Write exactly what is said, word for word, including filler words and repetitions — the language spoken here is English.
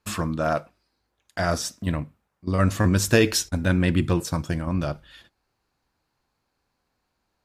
from that as, you know, learn from mistakes and then maybe build something on that.